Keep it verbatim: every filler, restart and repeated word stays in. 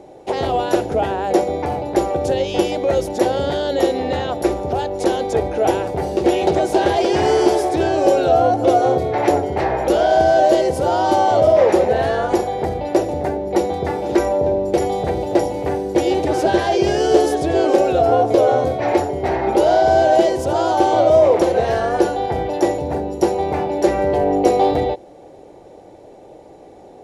How I cried, the tables turning now, her turn to cry, because I used to love her, but it's all over now. Because I used to love her, but it's all over now.